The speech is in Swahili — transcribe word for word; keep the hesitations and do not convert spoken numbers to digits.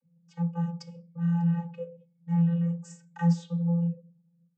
chapati maharage na leeks asubuhi.